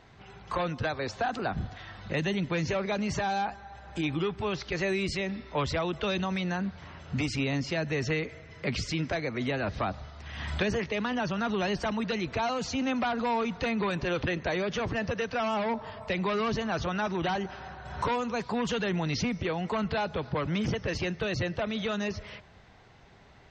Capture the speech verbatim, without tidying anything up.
contrarrestarla. Es delincuencia organizada y grupos que se dicen o se autodenominan disidencias de esa extinta guerrilla de las FARC. Entonces el tema en la zona rural está muy delicado. Sin embargo, hoy tengo entre los treinta y ocho frentes de trabajo, tengo dos en la zona rural con recursos del municipio, un contrato por mil setecientos sesenta millones